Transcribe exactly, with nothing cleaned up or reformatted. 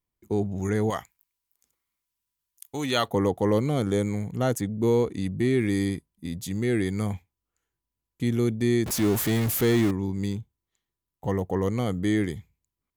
ó bùrẹ́wà. Ó ya kọ̀lọ̀kọ̀lọ̀ náà lẹ́nu láti gbọ́ ìbéèrè ìjímèrè náà. Kí ló dé tí o fi ń fẹ́ ìrù mi? Kọ̀lọ̀kọ̀lọ̀ náà béèrè.